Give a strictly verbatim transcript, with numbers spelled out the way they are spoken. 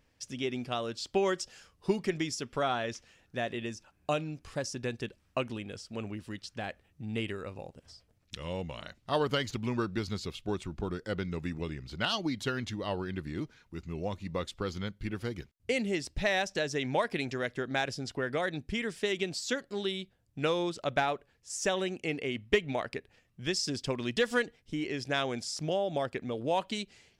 Investigating college sports. Who can be surprised that it is unprecedented ugliness when we've reached that nadir of all this? Oh, my. Our thanks to Bloomberg Business of Sports reporter Eben Novy-Williams. And now we turn to our interview with Milwaukee Bucks president Peter Feigin. In his past as a marketing director at Madison Square Garden, Peter Feigin certainly knows about selling in a big market. This is totally different. He is now in small market Milwaukee.